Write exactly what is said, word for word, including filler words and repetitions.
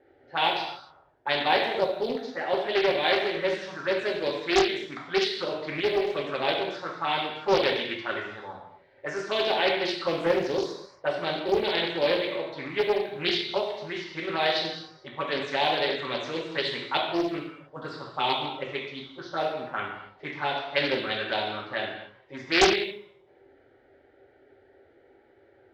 Tat. Ein weiterer Punkt, der auffälligerweise im hessischen Gesetzentwurf fehlt, ist die Pflicht zur Optimierung von Verwaltungsverfahren vor der Digitalisierung. Es ist heute eigentlich Konsensus, dass man ohne eine vorherige Optimierung nicht oft nicht hinreichend die Potenziale der Informationstechnik abrufen und das Verfahren effektiv gestalten kann. Zitat Ende, meine Damen und Herren. Sie sehen,